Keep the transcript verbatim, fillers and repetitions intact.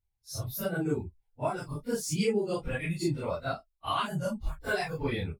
సంస్థ నన్ను వాళ్ళ కొత్త సీఈఓగా ప్రకటించిన తర్వాత ఆనందం పట్టలేకపోయాను.